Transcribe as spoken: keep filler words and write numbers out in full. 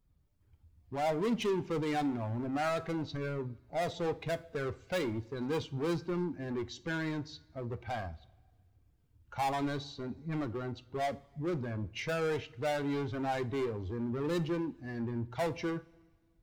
While reaching for the unknown, Americans have also kept their faith in this wisdom and experience of the past. Colonists and immigrants brought with them cherished values and ideals in religion and in culture